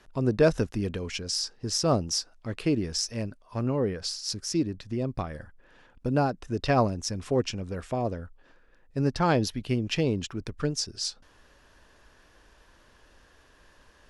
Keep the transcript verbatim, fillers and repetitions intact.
On the death of Theodosius, his sons, Arcadius and Honorius, succeeded to the empire, but not to the talents and fortune of their father, and the times became changed with the princes.